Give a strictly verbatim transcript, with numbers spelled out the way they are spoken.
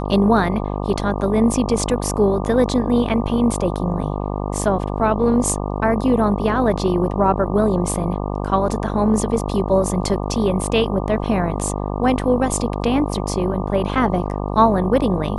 In one, he taught the Lindsay District School diligently and painstakingly, solved problems, argued on theology with Robert Williamson, called at the homes of his pupils and took tea in state with their parents, went to a rustic dance or two and played havoc, all unwittingly,